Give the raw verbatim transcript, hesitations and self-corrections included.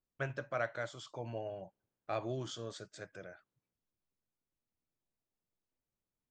para casos como abusos, etcétera.